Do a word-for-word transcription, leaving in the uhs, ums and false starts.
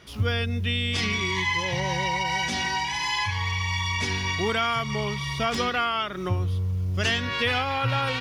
Bendito, juramos adorarnos frente al altar.